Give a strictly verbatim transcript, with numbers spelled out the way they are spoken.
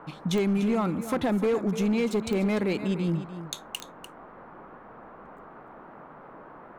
je million fotan be ujineje temerre ɗiɗi